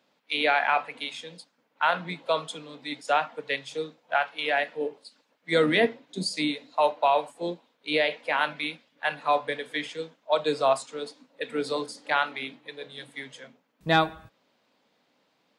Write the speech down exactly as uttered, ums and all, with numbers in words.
A I applications, and we come to know the exact potential that A I holds. We are yet to see how powerful A I can be and how beneficial or disastrous its results can be in the near future. Now,